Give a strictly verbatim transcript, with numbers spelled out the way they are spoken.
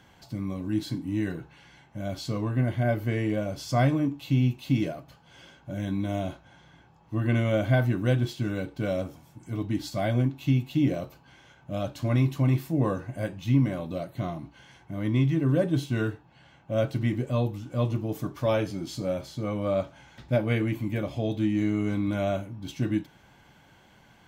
in the recent year. Uh, so we're going to have a uh, silent key key up, and uh, we're going to uh, have you register at, uh, it'll be silent key key up uh, twenty twenty-four at gmail dot com. Now we need you to register uh, to be el eligible for prizes, uh, so uh, that way we can get a hold of you and uh, distribute